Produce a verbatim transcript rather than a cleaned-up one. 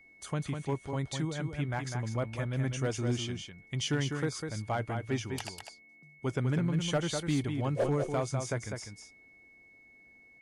twenty-four point two megapixel maximum webcam image resolution, ensuring crisp and vibrant visuals, with a minimum shutter speed of one four thousand seconds.